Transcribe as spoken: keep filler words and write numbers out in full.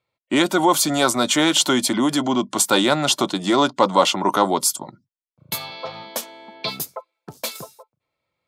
И это вовсе не означает, что эти люди будут постоянно что-то делать под вашим руководством.